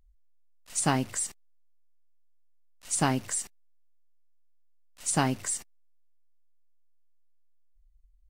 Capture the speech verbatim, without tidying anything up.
Sykes, Sykes, Sykes.